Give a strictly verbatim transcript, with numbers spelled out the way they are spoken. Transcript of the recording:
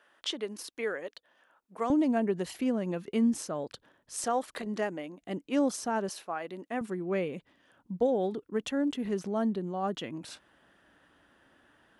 wretched in spirit, groaning under the feeling of insult, self-condemning, and ill-satisfied in every way, Bold returned to his London lodgings.